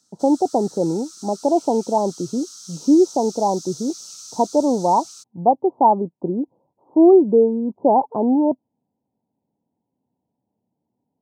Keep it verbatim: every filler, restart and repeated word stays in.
वसन्तपञ्चमी मकरसङ्क्रान्तिः घीसङ्क्रान्तिः खतरुवा वटसावित्री फूल् देयी च अन्ये